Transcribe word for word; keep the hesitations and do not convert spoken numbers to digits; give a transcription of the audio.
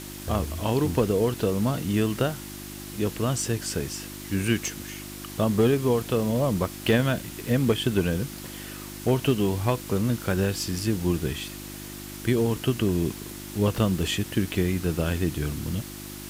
Avrupa'da ortalama yılda yapılan seks sayısı yüz üçmüş. Lan böyle bir ortalama var mı? Bak gene en başa dönelim. Orta Doğu halklarının kadersizliği burada işte. Bir Orta Doğu vatandaşı, Türkiye'yi de dahil ediyorum bunu,